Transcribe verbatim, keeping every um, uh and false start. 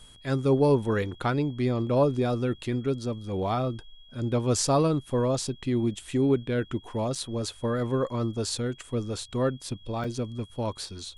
and the wolverine, cunning beyond all the other kindreds of the wild, and of a sullen ferocity which few would dare to cross, was forever on the search for the stored supplies of the foxes.